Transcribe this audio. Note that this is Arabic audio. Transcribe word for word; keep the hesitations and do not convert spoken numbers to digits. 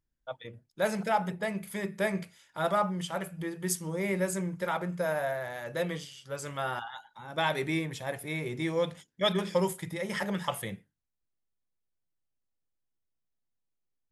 تلعب ايه؟ لازم تلعب بالتانك. فين التانك؟ انا بلعب مش عارف ب- باسمه ايه. لازم تلعب انت دامج. لازم أ- أ- بلعب ايه بيه مش عارف ايه دي. يقعد يقعد يقول حروف كتير، اي حاجه من حرفين.